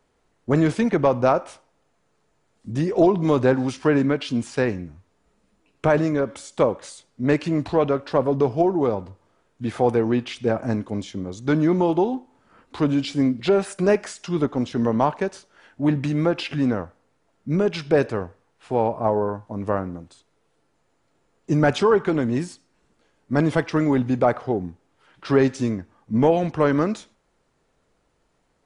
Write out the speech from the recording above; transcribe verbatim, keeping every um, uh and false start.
When you think about that, the old model was pretty much insane. Piling up stocks, making product travel the whole world before they reach their end consumers. The new model, producing just next to the consumer markets, will be much leaner, much better for our environment. In mature economies, manufacturing will be back home, creating more employment